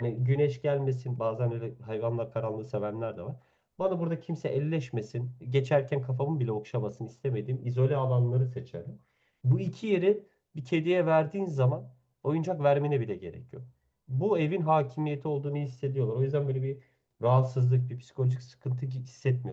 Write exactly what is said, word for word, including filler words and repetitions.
Yani güneş gelmesin. Bazen öyle hayvanlar karanlığı sevenler de var. Bana burada kimse elleşmesin. Geçerken kafamı bile okşamasın istemediğim izole alanları seçerim. Bu iki yeri bir kediye verdiğin zaman oyuncak vermene bile gerek yok. Bu evin hakimiyeti olduğunu hissediyorlar. O yüzden böyle bir rahatsızlık, bir psikolojik sıkıntı hissetmiyor.